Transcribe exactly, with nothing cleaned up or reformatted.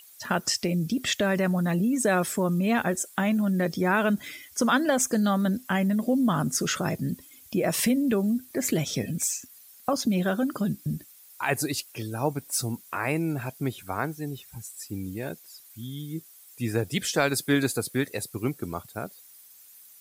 hat den Diebstahl der Mona Lisa vor mehr als hundert Jahren zum Anlass genommen, einen Roman zu schreiben. Die Erfindung des Lächelns. Aus mehreren Gründen. Also ich glaube, zum einen hat mich wahnsinnig fasziniert, wie dieser Diebstahl des Bildes das Bild erst berühmt gemacht hat.